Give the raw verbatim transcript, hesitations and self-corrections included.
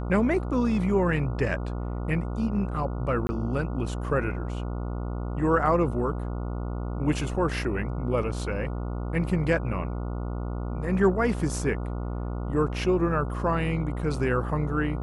Now make believe you are in debt and eaten out by relentless creditors. You are out of work, which is horseshoeing, let us say, and can get none. And your wife is sick. Your children are crying because they are hungry,